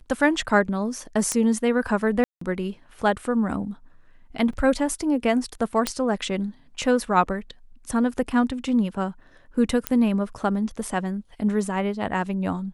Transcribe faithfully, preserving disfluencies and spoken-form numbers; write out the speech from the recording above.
The French cardinals, as soon as they recovered their liberty, fled from Rome, and protesting against the forced election, chose Robert, son of the Count of Geneva, who took the name of Clement the Seventh and resided at Avignon.